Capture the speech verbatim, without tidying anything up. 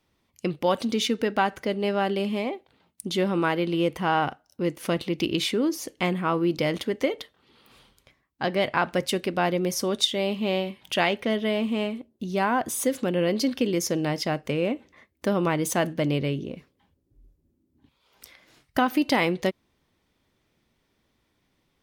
Important issue पे बात करने वाले हैं जो हमारे लिए था with fertility issues and how we dealt with it. अगर आप बच्चों के बारे में सोच रहे हैं, ट्राई कर रहे हैं या सिर्फ मनोरंजन के लिए सुनना चाहते हैं तो हमारे साथ बने रहिए। काफ़ी टाइम तक